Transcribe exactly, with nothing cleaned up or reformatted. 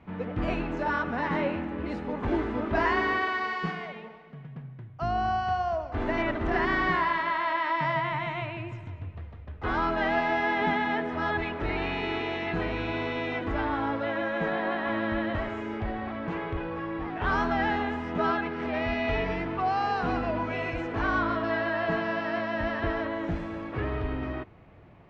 De eenzaamheid is voorgoed voorbij. Oh, derde tijd. Alles wat ik wil is alles. Alles wat ik geef, oh, is alles.